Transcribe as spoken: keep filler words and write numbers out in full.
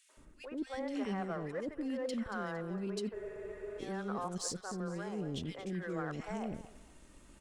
We plan to have a really good time when we turn in off the summer range and enter our pay.